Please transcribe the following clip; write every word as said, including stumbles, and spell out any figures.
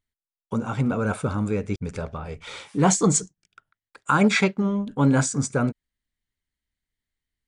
Und Achim, aber dafür haben wir ja dich mit dabei. Lasst uns einchecken und lasst uns dann